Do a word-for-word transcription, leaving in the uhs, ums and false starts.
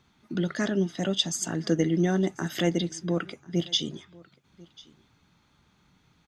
bloccarono un feroce assalto dell'Unione a Fredericksburg, Virginia.